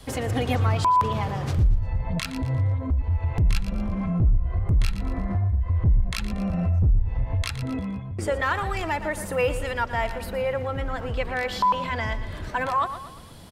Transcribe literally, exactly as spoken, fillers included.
person is gonna get my shitty head up. So not only am I persuasive enough that I persuaded a woman to let me give her a shitty henna, but I'm also